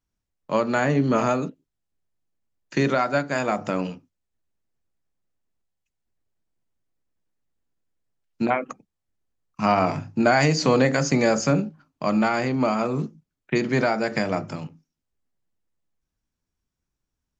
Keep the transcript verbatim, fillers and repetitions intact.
और ना ही महल, फिर राजा कहलाता हूँ। ना, हाँ, ना ही सोने का सिंहासन और ना ही महल, फिर भी राजा कहलाता हूँ।